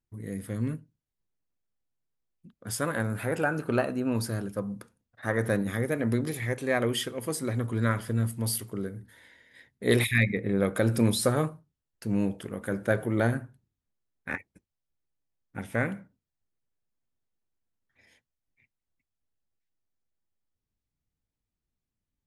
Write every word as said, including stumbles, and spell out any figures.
يعني فاهمة. بس انا انا الحاجات اللي عندي كلها قديمة وسهلة. طب حاجة تانية، حاجة تانية بجيب لك الحاجات اللي هي على وش القفص اللي احنا كلنا عارفينها في مصر كلنا. ايه الحاجة اللي لو كلت نصها تموت ولو كلتها كلها عادي؟ عارفاها؟